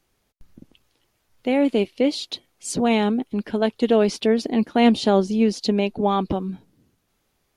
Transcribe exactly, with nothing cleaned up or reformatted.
There they fished, swam, and collected oysters and clamshells used to make wampum.